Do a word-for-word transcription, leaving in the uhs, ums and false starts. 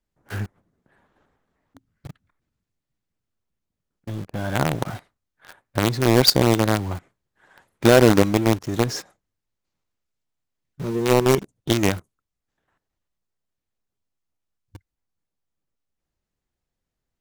Nicaragua. La Miss Universo de Nicaragua. Claro, el dos mil veintitrés. No tenía ni idea.